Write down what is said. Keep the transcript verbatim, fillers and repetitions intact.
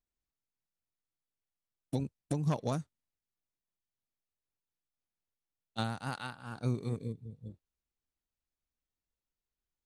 Bông bông hậu á? À à à à, ừ ừ ừ ừ. Ừ.